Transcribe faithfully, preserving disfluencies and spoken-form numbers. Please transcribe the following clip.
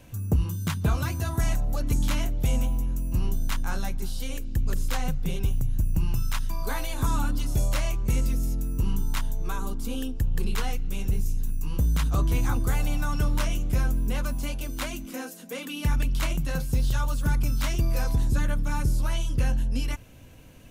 Mm, don't like the rap with the cap in it. Mm, I like the shit with the slap in it. Mm, grinding hard just to stack digits. Mm, my whole team, we need black business. Mm, okay, I'm grinding on the wake up, never taking pay cuts. Baby, I've been caked up since y'all was rocking Jacobs. Certified swanger, need a